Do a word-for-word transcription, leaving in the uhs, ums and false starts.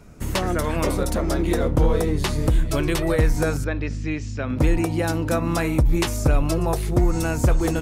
Tamangira boys Wandi kuweza zandisisa mbili yanga maibisa mumafuna zabwino